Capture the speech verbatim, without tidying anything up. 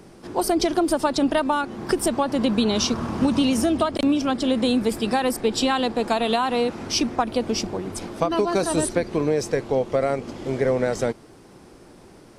O să încercăm să facem treaba cât se poate de bine și utilizând toate mijloacele de investigare speciale pe care le are și parchetul și poliția. Faptul că suspectul nu este cooperant îngreunează